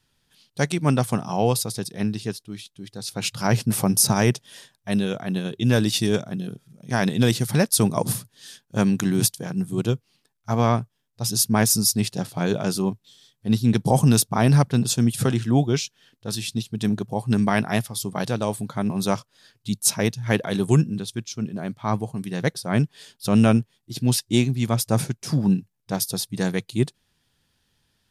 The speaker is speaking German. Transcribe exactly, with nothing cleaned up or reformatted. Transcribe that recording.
Da geht man davon aus, dass letztendlich jetzt durch, durch das Verstreichen von Zeit eine, eine innerliche, eine, ja, eine innerliche Verletzung aufgelöst ähm, werden würde. Aber das ist meistens nicht der Fall. Also wenn ich ein gebrochenes Bein habe, dann ist für mich völlig logisch, dass ich nicht mit dem gebrochenen Bein einfach so weiterlaufen kann und sage, die Zeit heilt alle Wunden, das wird schon in ein paar Wochen wieder weg sein, sondern ich muss irgendwie was dafür tun, dass das wieder weggeht.